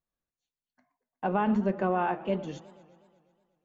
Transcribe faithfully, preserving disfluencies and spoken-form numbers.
Abans d'acabar aquests estudis,